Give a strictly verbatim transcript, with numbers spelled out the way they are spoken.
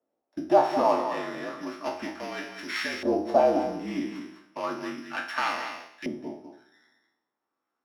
The Buffalo area was occupied for several thousand years by the Atara people.